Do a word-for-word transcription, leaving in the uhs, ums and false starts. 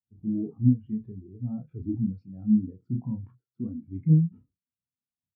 wo engagierte Lehrer versuchen, das Lernen der Zukunft zu entwickeln